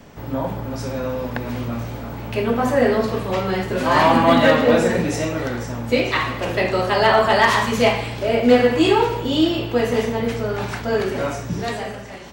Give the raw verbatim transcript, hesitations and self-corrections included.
No, no se había dado, digamos, la... Que no pase de dos, por favor, maestro. No, no, ya puede ser que en diciembre regresamos. ¿Sí? Ah, perfecto, ojalá, ojalá así sea. Eh, me retiro y pues el escenario es todo, todo el día. Gracias. Gracias.